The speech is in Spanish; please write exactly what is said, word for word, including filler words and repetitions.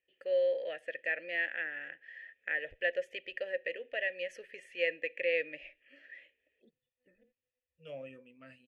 o acercarme a, a, a los platos típicos de Perú, para mí es suficiente, créeme. No, yo me imagino.